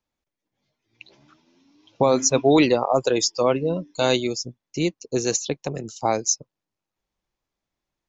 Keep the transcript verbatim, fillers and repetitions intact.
Qualsevulla altra història que hàgiu sentit és estrictament falsa.